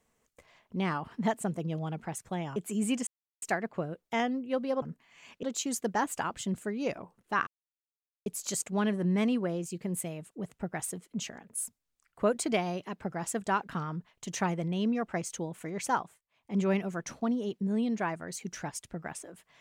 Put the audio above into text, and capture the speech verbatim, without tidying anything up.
Now, that's something you'll want to press play on. It's easy to start a quote, and you'll be able to choose the best option for you, fast. It's just one of the many ways you can save with Progressive Insurance. Quote today at progressive dot com to try the Name Your Price tool for yourself and join over twenty-eight million drivers who trust Progressive.